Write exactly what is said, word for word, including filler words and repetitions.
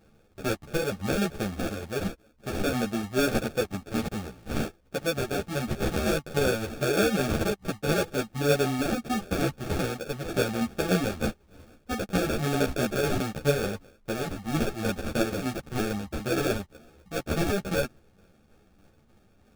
So instead of menacing behavior, it's going to be very effective teaching it. But the development that uh, learning has to benefit more than ninety-five percent of the children's families. The Police Administration Care has introduced legislation to clear today. The police